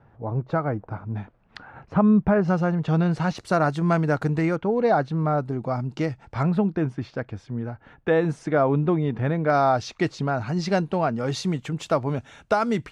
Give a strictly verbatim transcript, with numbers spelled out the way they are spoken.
왕자가 있다. 네. 삼팔사사 님, 저는 마흔 살 아줌마입니다. 근데요, 또래 아줌마들과 함께 방송 댄스 시작했습니다. 댄스가 운동이 되는가 싶겠지만 한 시간 동안 열심히 춤추다 보면 땀이